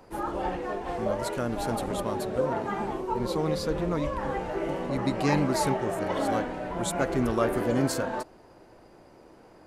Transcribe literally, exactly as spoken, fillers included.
You know, this kind of sense of responsibility. And Solanus said, you know, you, you begin with simple things, like respecting the life of an insect.